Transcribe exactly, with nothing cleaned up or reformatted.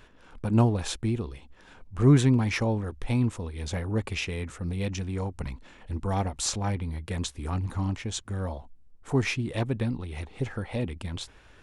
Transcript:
but no less speedily, bruising my shoulder painfully as I ricocheted from the edge of the opening and brought up sliding against the unconscious girl, for she evidently had hit her head against